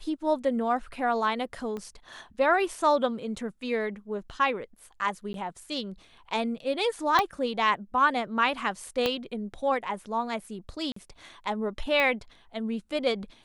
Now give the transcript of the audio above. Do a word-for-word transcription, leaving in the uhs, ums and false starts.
people of the North Carolina coast very seldom interfered with pirates, as we have seen, and it is likely that Bonnet might have stayed in port as long as he pleased and repaired and refitted